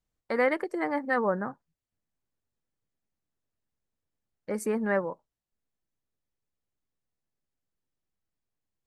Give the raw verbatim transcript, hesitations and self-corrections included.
El aire que tienen es nuevo, ¿no? Es sí es nuevo.